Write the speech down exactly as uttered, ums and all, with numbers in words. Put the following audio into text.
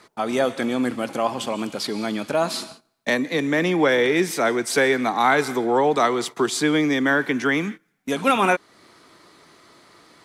Había obtenido mi primer trabajo solamente hace un año atrás. And in many ways, I would say in the eyes of the world, I was pursuing the American dream. De alguna manera